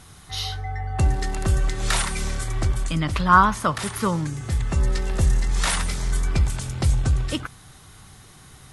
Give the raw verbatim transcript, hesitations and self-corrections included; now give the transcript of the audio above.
in a class of its own.